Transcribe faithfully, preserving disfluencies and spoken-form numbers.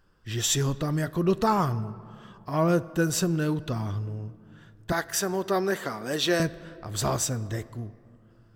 že si ho tam jako dotáhnu, ale ten jsem neutáhnul. Tak jsem ho tam nechal ležet a vzal jsem deku.